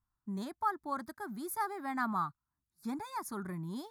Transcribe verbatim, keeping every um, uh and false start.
நேபாள் போறதுக்கு விசாவே வேணாமா? என்னய்யா சொல்ற நீ?